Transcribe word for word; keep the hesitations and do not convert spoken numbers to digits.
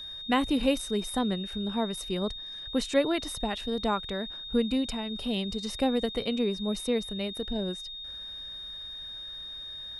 Matthew, hastily summoned from the harvest field, was straightway dispatched for the doctor, who in due time came to discover that the injury was more serious than they had supposed.